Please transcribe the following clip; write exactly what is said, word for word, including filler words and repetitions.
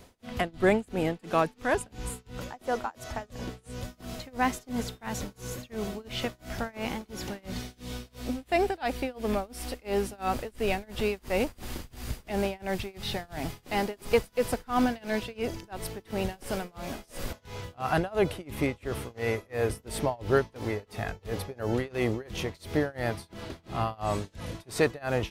and brings me into God's presence. I feel God's presence. To rest in His presence through worship, prayer, and His Word. The thing that I feel the most is uh, is the energy of faith and the energy of sharing, and it's it's it's a common energy that's between us and among us. Uh, another key feature for me is the small group that we attend. It's been a really rich experience um, to sit down and